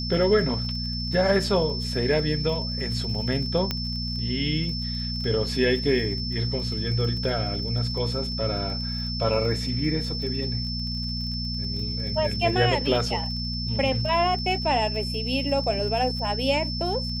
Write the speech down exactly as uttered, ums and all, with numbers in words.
Pero bueno, ya eso se irá viendo en su momento, y pero sí hay que ir construyendo ahorita algunas cosas para, para recibir eso que viene en el, en pues el qué mediano maravilla. Plazo. Prepárate para recibirlo con los brazos abiertos